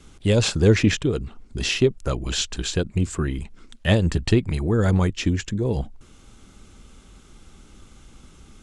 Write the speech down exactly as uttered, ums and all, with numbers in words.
Yes, there she stood, the ship that was to set me free, and to take me where I might choose to go.